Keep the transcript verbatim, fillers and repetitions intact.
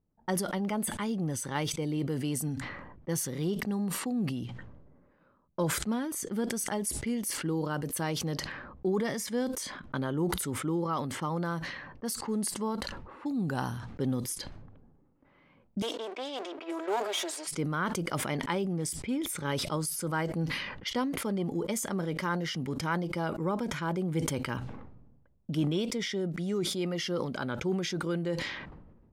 also ein ganz eigenes Reich der Lebewesen, das Regnum fungi. Oftmals wird es als Pilzflora bezeichnet oder es wird, analog zu Flora und Fauna, das Kunstwort Funga benutzt. Die Idee, die biologische Systematik auf ein eigenes Pilzreich auszuweiten, stammt von dem U S-amerikanischen Botaniker Robert Harding Whittaker. Genetische, biochemische und anatomische Gründe